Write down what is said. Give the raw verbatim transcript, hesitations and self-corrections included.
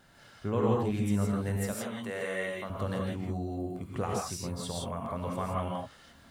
Loro utilizzano tendenzialmente il pantone più, più classico, insomma, quando fanno